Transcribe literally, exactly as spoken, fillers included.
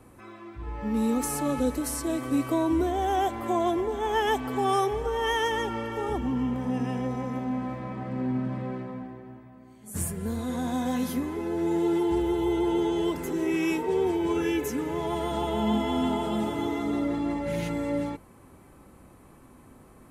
Mio sole tu segui con me, con me, con me, con me. Знаю, ты уйдешь.